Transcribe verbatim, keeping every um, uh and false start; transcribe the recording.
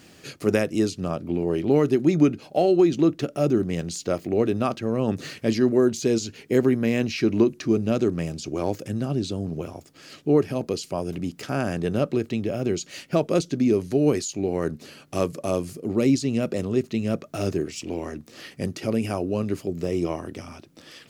For that is not glory. Lord, that we would always look to other men's stuff, Lord, and not to our own. As your word says, every man should look to another man's wealth and not his own wealth. Lord, help us, Father, to be kind and uplifting to others. Help us to be a voice, Lord, of, of raising up and lifting up others, Lord, and telling how wonderful they are, God.